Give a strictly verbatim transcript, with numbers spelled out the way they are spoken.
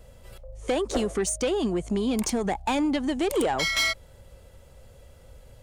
Thank you for staying with me until the end of the video.